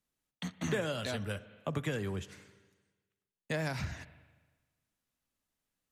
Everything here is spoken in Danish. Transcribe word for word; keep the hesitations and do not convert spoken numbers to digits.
Det er ja. simpelthen. Og begavet jurist. Ja, ja.